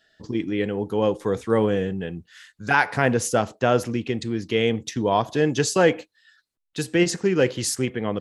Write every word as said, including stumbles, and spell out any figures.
completely and it will go out for a throw in, and that kind of stuff does leak into his game too often. Just like, just basically like he's sleeping on the